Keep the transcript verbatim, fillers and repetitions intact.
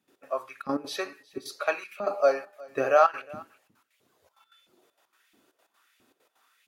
of the council is Khalifa al-Dhahrani.